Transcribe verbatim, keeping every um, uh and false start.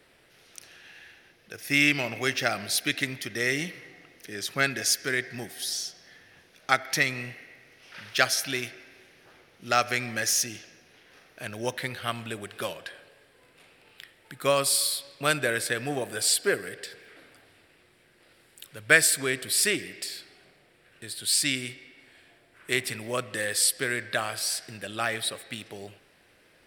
The theme on which I'm speaking today is when the Spirit moves, acting justly, loving mercy, and walking humbly with God. Because when there is a move of the Spirit, the best way to see it is to see it in what the Spirit does in the lives of people